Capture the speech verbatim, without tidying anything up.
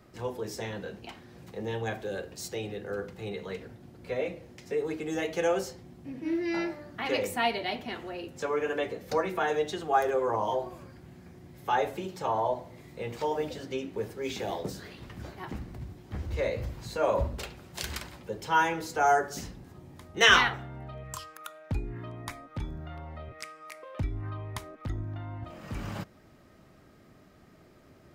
hopefully sanded. Yeah. And then we have to stain it or paint it later. Okay? So we can do that, kiddos? Mm-hmm. Okay. I'm excited. I can't wait. So we're going to make it forty-five inches wide overall, five feet tall, and twelve inches deep with three shelves. Yeah. Okay, so the time starts now. now.